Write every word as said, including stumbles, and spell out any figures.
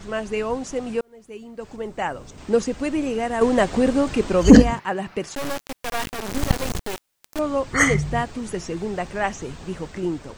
Más de once millones de indocumentados. No se puede llegar a un acuerdo que provea a las personas que trabajan duramente solo un estatus de segunda clase, dijo Clinton.